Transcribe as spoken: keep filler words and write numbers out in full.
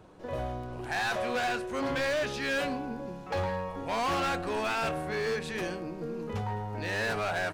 Don't have to ask permission. I wanna go out fishing. Never have